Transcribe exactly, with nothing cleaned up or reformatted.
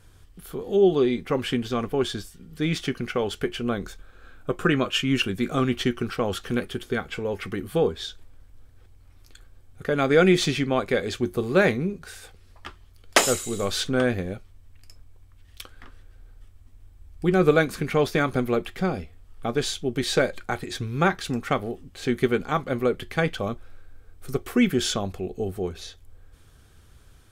For all the Drum Machine Designer voices, these two controls, pitch and length, are pretty much usually the only two controls connected to the actual Ultrabeat voice. Okay, now the only issues you might get is with the length. Go with our snare here. We know the length controls the amp envelope decay. Now this will be set at its maximum travel to give an amp envelope decay time for the previous sample or voice.